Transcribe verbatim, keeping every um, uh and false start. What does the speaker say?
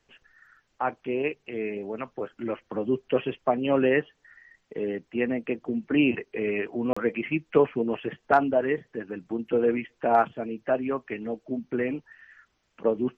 a que, eh, bueno, pues los productos españoles eh, tienen que cumplir eh, unos requisitos, unos estándares desde el punto de vista sanitario que no cumplen productos